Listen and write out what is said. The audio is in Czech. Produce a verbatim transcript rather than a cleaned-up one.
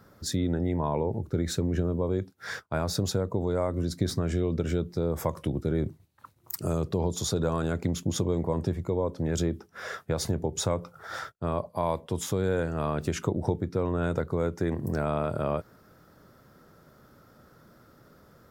není málo, o kterých se můžeme bavit. A já jsem se jako voják vždycky snažil držet faktů, tedy toho, co se dá nějakým způsobem kvantifikovat, měřit, jasně popsat. A to, co je těžko uchopitelné, takové ty